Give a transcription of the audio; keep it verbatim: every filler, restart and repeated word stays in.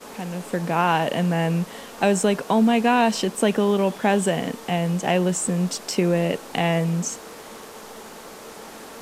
kind of forgot. And then I was like, oh my gosh, it's like a little present. And I listened to it, and